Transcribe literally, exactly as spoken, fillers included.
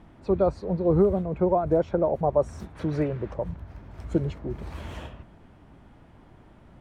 sodass unsere Hörerinnen und Hörer an der Stelle auch mal was zu sehen bekommen. Finde ich gut.